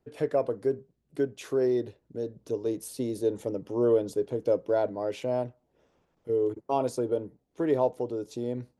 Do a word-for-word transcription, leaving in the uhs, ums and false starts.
pick up a good good trade mid to late season from the Bruins. They picked up Brad Marchand, who honestly been pretty helpful to the team.